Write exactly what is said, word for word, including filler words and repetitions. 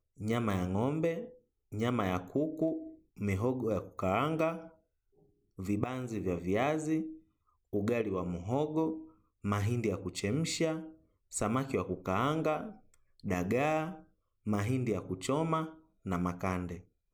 nyama ya ng'ombe, nyama ya kuku, mihogo ya kukaanga, vibanzi vya viazi, ugali wa muhogo, mahindi ya kuchemsha, samaki wa kukaanga, dagaa, mahindi ya kuchoma na makande.